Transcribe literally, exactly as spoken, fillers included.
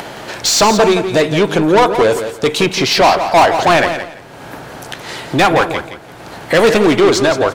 Somebody that you can work with that keeps you sharp. All right, planning. Networking. Everything we do is networking.